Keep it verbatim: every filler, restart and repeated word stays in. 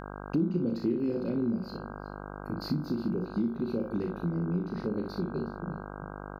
Dunkle Materie hat eine Masse, entzieht sich jedoch jeglicher elektromagnetischer Wechselwirkung.